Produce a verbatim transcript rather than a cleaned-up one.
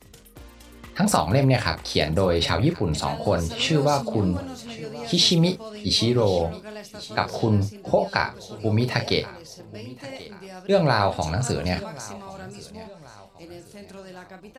ทั้งสองเล่มเนี่ยครับเขียนโดยชาวญี่ปุ่นสองคนชื่อว่าคุณคิชิมิอิชิโร่กับคุณโคกะอุมิทาเกะเรื่องราวของหนังสือเนี่ย